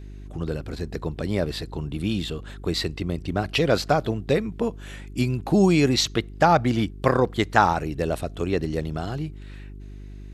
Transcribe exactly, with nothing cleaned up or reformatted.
Qualcuno della presente compagnia avesse condiviso quei sentimenti, ma c'era stato un tempo in cui i rispettabili proprietari della fattoria degli animali